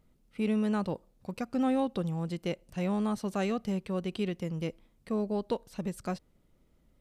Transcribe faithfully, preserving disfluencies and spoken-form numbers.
フィルムなど顧客の用途に応じて多様な素材を提供できる点で競合と差別化し、